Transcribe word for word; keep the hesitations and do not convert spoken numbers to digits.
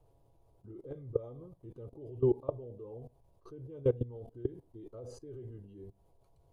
Le Mbam est un cours d'eau abondant, très bien alimenté et assez régulier.